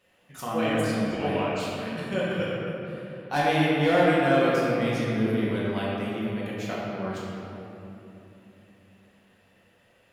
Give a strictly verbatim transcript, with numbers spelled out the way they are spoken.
Explains comments and a whole like bunch. I mean, we already know it's an amazing movie when, like, they even make a Chuck Norris